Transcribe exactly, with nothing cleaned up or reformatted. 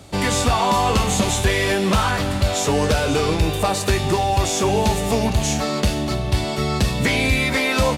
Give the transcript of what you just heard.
Slalom som Stenmark, så där lugnt fast det går så fort.